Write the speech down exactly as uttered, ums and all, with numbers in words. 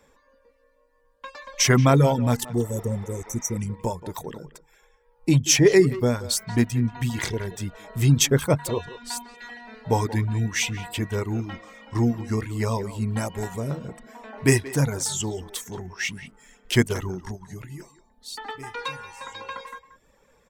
چه ملامت بود آن را که چنین باده خورد؟ این چه عیب است بدین بیخردی وین چه خطاست؟ باده نوشی که در او روی و ریایی نبود، بهتر از زهد فروشی که در او روی و ریاست.